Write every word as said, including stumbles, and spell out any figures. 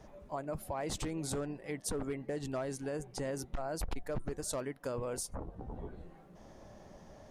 On a five-string Zune, it's a vintage noiseless jazz bass pickup with solid covers.